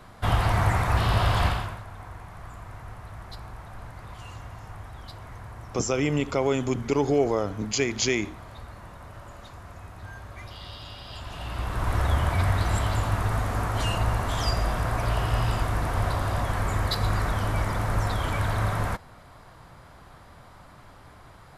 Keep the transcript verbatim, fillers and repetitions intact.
Позови мне кого-нибудь другого, Джей Джей.